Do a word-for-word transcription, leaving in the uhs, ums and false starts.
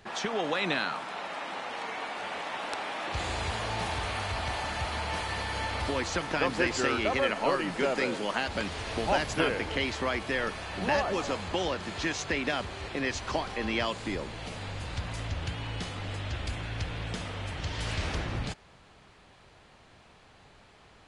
Two away now. Boy, sometimes they say you hit it hard and good things will happen. Well, that's not the case right there. That was a bullet that just stayed up and is caught in the outfield.